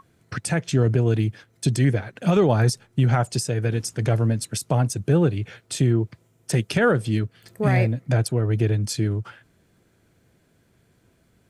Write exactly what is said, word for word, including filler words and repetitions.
protect your ability to do that. Otherwise, you have to say that it's the government's responsibility to take care of you. Right. And that's where we get into